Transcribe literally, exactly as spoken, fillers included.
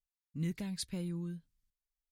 Nedgangsperiode.